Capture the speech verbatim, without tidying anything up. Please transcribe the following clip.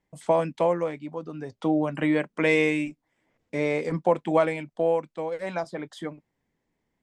triunfado en todos los equipos donde estuvo, en River Plate, eh, en Portugal, en el Porto, en la selección